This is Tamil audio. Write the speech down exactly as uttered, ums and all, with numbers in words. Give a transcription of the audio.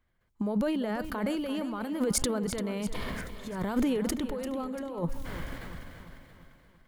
மொபைல கடையிலேயே மறந்து வச்சுட்டு வந்துட்டேனே, யாராவது எடுத்துட்டு போயிடுவாங்களோ?